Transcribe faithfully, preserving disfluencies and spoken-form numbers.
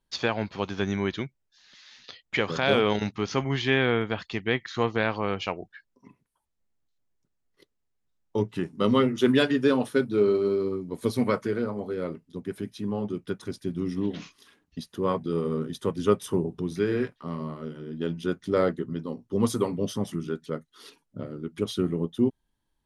sphère, on peut voir des animaux et tout. Puis après, euh, D'accord. on peut soit bouger euh, vers Québec, soit vers euh, Sherbrooke. Ok. Bah, moi, j'aime bien l'idée, en fait, de. Bon, de toute façon, on va atterrir à Montréal. Donc, effectivement, de peut-être rester deux jours, histoire, de... histoire déjà de se reposer. Euh, Il y a le jet lag, mais dans... pour moi, c'est dans le bon sens, le jet lag. Euh, le pire, c'est le retour.